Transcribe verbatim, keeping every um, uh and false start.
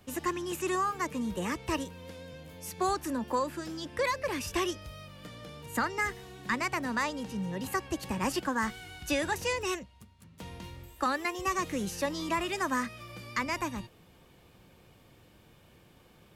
静かみにする音楽に出会ったり、スポーツの興奮にクラクラしたり、そんなあなたの毎日に寄り添ってきたラジコはじゅうごしゅうねん。こんなに長く一緒にいられるのはあなたが